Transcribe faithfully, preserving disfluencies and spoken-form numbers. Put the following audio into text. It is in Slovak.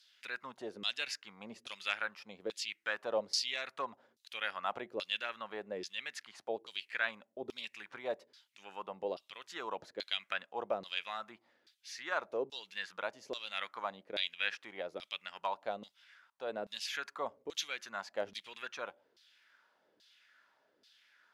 Stretnutie s maďarským ministrom zahraničných vecí Péterom Szijjártom, ktorého napríklad nedávno v jednej z nemeckých spolkových krajín odmietli prijať, dôvodom bola protieurópska kampaň Orbánovej vlády. Szijjárto bol dnes v Bratislave na rokovaní krajín vé štyri a Západného Balkánu. To je na dnes všetko. Počúvajte nás každý podvečer.